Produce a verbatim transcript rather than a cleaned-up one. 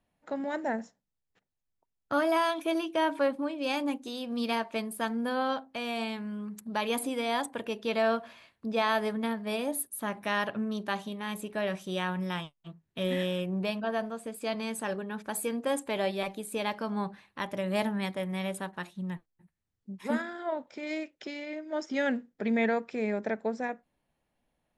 ¿Cómo andas? Hola Angélica, pues muy bien, aquí mira, pensando en varias ideas porque quiero ya de una vez sacar mi página de psicología online. Eh, vengo dando sesiones a algunos pacientes, pero ya quisiera como atreverme a tener esa página. ¡Wow! ¡Qué, qué emoción! Primero que otra cosa,